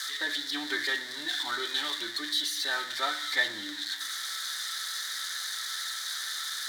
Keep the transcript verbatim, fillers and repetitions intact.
Pavillon de Ganin en l'honneur de Bodhisattva Ganin.